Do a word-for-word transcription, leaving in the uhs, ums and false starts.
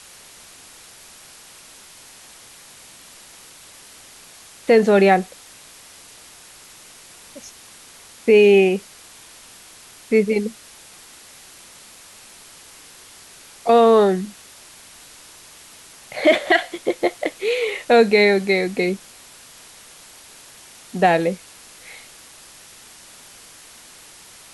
Sensorial. Sí, sí, sí. Oh. Ok, ok, ok. Dale.